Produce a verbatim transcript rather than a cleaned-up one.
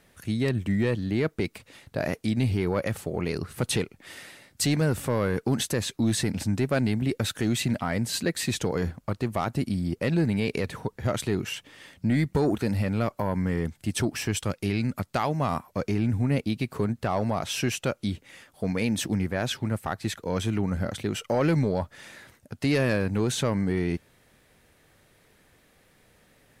Ria Lyra Lerbæk, der er indehaver af forlaget Fortæl. Temaet for onsdagsudsendelsen, det var nemlig at skrive sin egen slægtshistorie, og det var det i anledning af, at Hørslevs nye bog, den handler om øh, de to søstre Ellen og Dagmar, og Ellen, hun er ikke kun Dagmars søster i romanens univers, hun er faktisk også Lone Hørslevs oldemor, og det er noget, som... Øh,